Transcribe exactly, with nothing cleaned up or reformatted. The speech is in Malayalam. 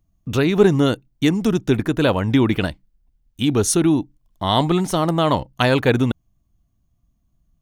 ഡ്രൈവർ ഇന്ന് എന്തൊരു തിടുക്കത്തിലാ വണ്ടി ഓടിക്കണേ. ഈ ബസ് ഒരു ആംബുലൻസ് ആണെന്നാണോ അയാൾ കരുതുന്നെ ?